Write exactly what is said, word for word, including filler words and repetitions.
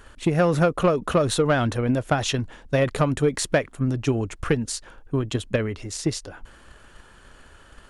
She held her cloak close around her in the fashion they had come to expect from the George Prince, who had just buried his sister.